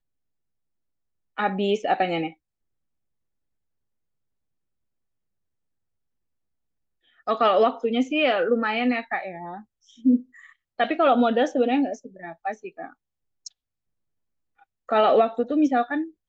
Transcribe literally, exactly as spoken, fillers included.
Habis apanya nih? Oh, kalau waktunya sih ya lumayan ya, Kak ya. Tapi kalau modal sebenarnya nggak seberapa sih, Kak. Kalau waktu tuh misalkan